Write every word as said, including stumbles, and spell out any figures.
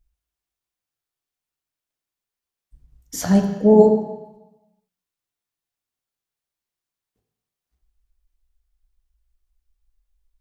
最高。